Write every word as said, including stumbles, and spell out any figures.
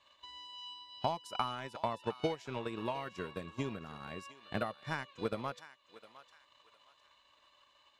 Hawks' eyes are proportionally larger than human eyes and are packed with a much